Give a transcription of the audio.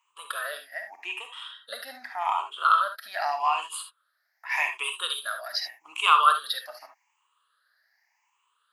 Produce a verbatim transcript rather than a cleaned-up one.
गाए हैं, ठीक है, लेकिन हाँ राहत की आवाज है, बेहतरीन आवाज है, उनकी आवाज मुझे पसंद